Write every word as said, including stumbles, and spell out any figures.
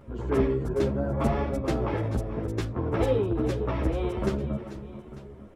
Hey, man.